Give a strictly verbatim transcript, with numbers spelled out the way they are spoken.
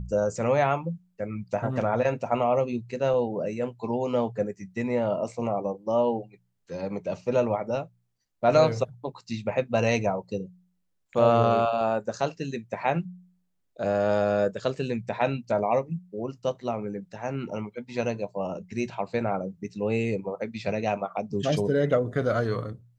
ثانوية عامة. كان امتحان كان مم. عليا امتحان عربي وكده، وأيام كورونا، وكانت الدنيا أصلا على الله ومتقفلة لوحدها. فأنا ايوه بصراحة ما كنتش بحب أراجع وكده. ايوه ايوه. فدخلت الامتحان. آه، دخلت الامتحان بتاع العربي وقلت اطلع من الامتحان انا ما بحبش اراجع، فجريت حرفيا على البيت اللي هو ايه، ما بحبش اراجع مع حد مش عايز والشغل. تراجع وكده، ايوه ايوه.